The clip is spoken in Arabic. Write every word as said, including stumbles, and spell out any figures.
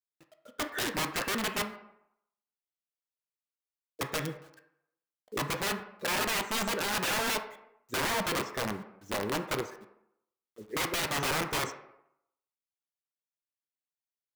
ما انت فاهم ده صح؟ انت انت فاهم؟ تعالى سيزون قاعد قالك ذا وينترس كام ذا وينترس. ايه بقى ذا وينترس؟